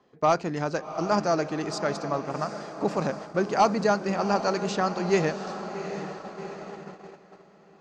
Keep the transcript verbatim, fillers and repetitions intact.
पाक है, लिहाजा अल्लाह ताला के लिए इसका इस्तेमाल करना कुफ्र है। बल्कि आप भी जानते हैं अल्लाह ताला की शान तो ये है